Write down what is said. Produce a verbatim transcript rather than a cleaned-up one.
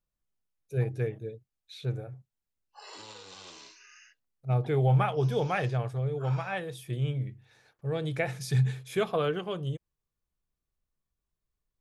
对对对，是的。啊，对我妈，我对我妈也这样说，因为我妈也学英语。我说你赶紧学学好了之后，你